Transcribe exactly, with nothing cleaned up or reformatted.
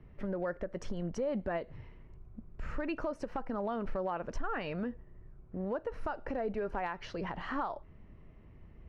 from the work that the team did, but pretty close to fucking alone for a lot of the time. What the fuck could I do if I actually had help?